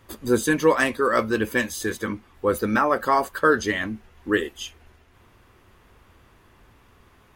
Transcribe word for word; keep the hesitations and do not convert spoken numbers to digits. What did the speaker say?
The central anchor of the defense system was the Malakoff-Kurgan Ridge.